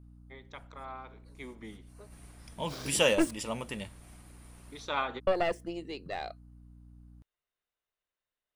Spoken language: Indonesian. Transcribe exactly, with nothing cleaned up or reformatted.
cakra Q B. Oh bisa ya diselamatin ya? Bisa. Jadi last sneezing now.